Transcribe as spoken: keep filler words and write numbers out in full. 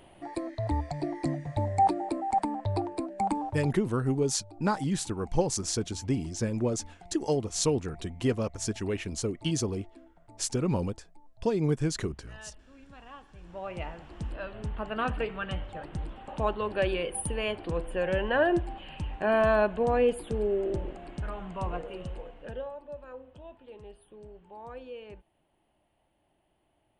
Vancouver, who was not used to repulses such as these and was too old a soldier to give up a situation so easily, stood a moment, playing with his coattails. Podloga je svetlo crna, boje su rombova, uklopljene su boje